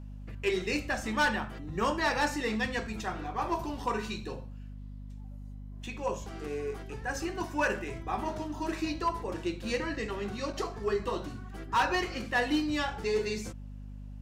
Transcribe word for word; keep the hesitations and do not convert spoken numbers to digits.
El de esta semana. No me hagas el engaña pichanga. Vamos con Jorgito. Chicos, eh, está siendo fuerte. Vamos con Jorgito porque quiero el de noventa y ocho o el Toti. A ver esta línea de... de